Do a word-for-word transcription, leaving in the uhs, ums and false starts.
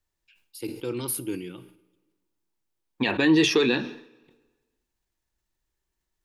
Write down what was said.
Sektör nasıl dönüyor? Ya bence şöyle,